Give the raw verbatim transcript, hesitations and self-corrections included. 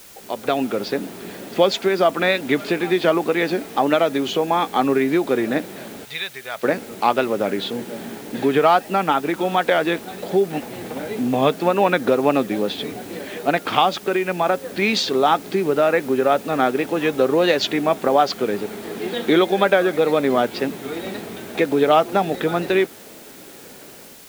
Up down કરશે. First phase આપણે gift સિટીથી ચાલુ કરીએ છીએ. આવનારા દિવસોમાં આનું રિવ્યૂ કરીને ધીરે ધીરે આપણે આગળ વધારીશું. ગુજરાતના નાગરિકો માટે આજે ખૂબ મહત્ત્વનો અને ગર્વનો દિવસ છે અને ખાસ કરીને મારા ત્રીસ લાખથી વધારે ગુજરાતના નાગરિકો જે દરરોજ એસટીમાં પ્રવાસ કરે છે એ લોકો માટે આજે ગર્વની વાત છે કે ગુજરાતના મુખ્યમંત્રી